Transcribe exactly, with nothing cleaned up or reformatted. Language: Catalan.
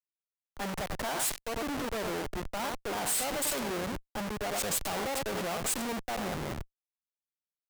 En cap cas poden poder ocupar plaça de seient en diverses taules de joc simultàniament.